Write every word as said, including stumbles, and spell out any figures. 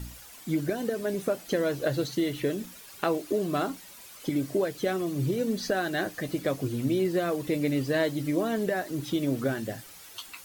Uganda Manufacturers Association au UMA kilikuwa chama muhimu sana katika kuhimiza utengenezaji viwanda nchini Uganda.